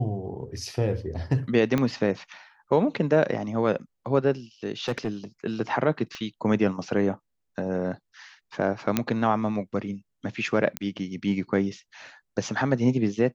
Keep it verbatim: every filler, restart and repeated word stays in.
اسفاف يعني. بيقدموا اسفاف. هو ممكن ده يعني هو هو ده الشكل اللي اللي اتحركت فيه الكوميديا المصرية. آه، ف- فممكن نوعا ما مجبرين، مفيش ورق بيجي بيجي كويس. بس محمد هنيدي بالذات